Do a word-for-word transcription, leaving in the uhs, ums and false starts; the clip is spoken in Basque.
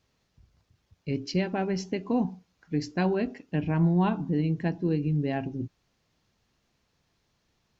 Etxea babesteko, kristauek erramua bedeinkatu egin behar dute.